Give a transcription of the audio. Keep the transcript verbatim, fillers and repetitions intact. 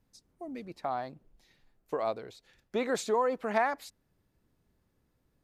or maybe tying for others. Bigger story, perhaps?